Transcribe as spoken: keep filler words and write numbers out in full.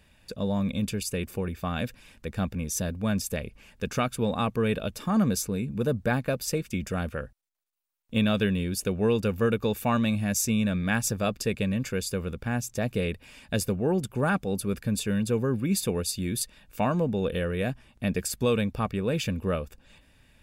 along Interstate forty-five, the company said Wednesday. The trucks will operate autonomously with a backup safety driver. In other news, the world of vertical farming has seen a massive uptick in interest over the past decade as the world grapples with concerns over resource use, farmable area, and exploding population growth.